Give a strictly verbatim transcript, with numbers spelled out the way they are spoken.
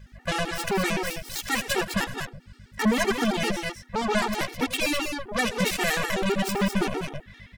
uh, stories straight to its outlet. And the other thing is, is, oh well, we can rate the show and give us a review.